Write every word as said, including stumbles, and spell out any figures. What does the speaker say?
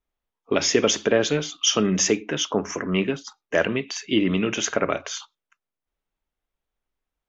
Les seves preses són insectes com formigues, tèrmits i diminuts escarabats.